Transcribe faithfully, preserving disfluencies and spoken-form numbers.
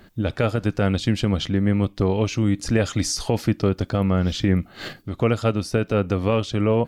לקחת את האנשים שמשלימים אותו, או שהוא יצליח לסחוף איתו את הכמה אנשים, וכל אחד עושה את הדבר שלו,